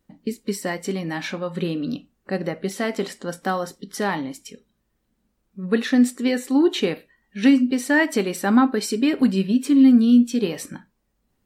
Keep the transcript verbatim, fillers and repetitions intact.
из писателей нашего времени, когда писательство стало специальностью. В большинстве случаев жизнь писателей сама по себе удивительно неинтересна.